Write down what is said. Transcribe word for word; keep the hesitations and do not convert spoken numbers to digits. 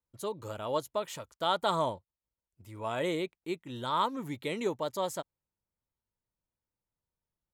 चो घरा वचपाक शकतां आतां हांव. दिवाळेक एक लांब वीकेंड येवपाचो आसा.